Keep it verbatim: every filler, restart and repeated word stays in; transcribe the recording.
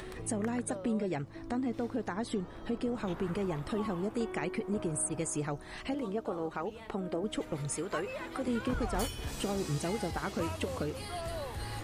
就拉側邊嘅人，但係到佢打算去叫後邊嘅人退後一啲解決呢件事嘅時候，喺另一個路口碰到速龍小隊，佢哋叫佢走，再唔走就打佢捉佢。